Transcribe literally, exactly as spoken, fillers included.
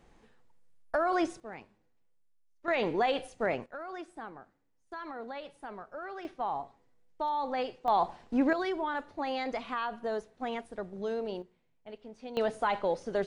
Early spring, spring, late spring, early summer, summer, late summer, early fall, fall, late fall. You really want to plan to have those plants that are blooming in a continuous cycle, so there's